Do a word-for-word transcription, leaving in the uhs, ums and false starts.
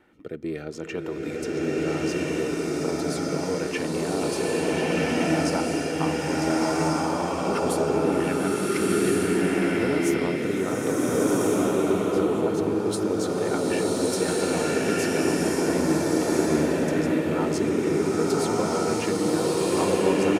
Prebieha začiatok diecéznej fázy procesu dohorečenia a zjednotenia sa alkoholizácie. Trošku sa blížime jedenadsiateho apríla za Lvovským kostolom svätého Všeobecného Liturgického diecéznej fázy procesu dohorečenia alebo